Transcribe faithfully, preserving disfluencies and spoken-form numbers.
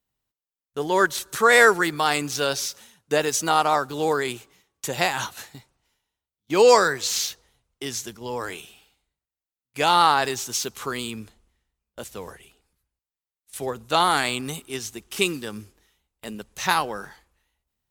The Lord's Prayer reminds us that it's not our glory to have. Yours is the glory. God is the supreme authority. For thine is the kingdom and the power